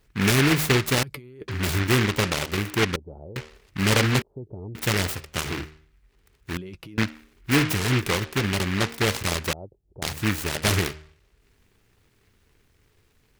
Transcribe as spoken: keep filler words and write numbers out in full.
میں نے سوچا کہ مہنگے متبادل کے بجائے مرمت سے کام چلا سکتا ہوں، لیکن یہ جان کر کہ مرمت کے اخراجات کافی زیادہ ہیں